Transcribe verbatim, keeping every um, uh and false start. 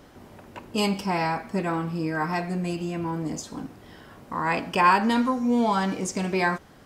end cap put on here. I have the medium on this one. All right, guide number one is going to be our